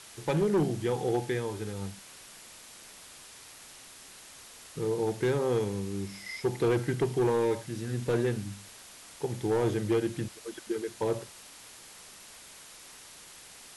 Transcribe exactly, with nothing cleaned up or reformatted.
Espagnol ou bien européen en général? Euh, européen, euh, j'opterais plutôt pour la cuisine italienne. Comme toi, j'aime bien les pizzas, j'aime bien les pâtes.